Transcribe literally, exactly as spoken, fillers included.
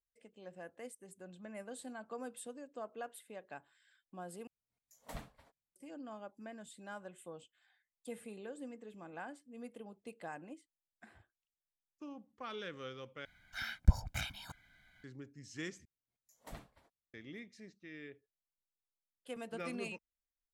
και τηλεθεατές, είστε συντονισμένοι εδώ σε ένα ακόμα επεισόδιο του Απλά Ψηφιακά. Μαζί μου ο αγαπημένος συνάδελφος και φίλος Δημήτρης Μαλάς. Δημήτρη μου, τι κάνεις? Το παλεύω εδώ πέρα με τη ζέστη εξελίξεις και... και με το ότι είναι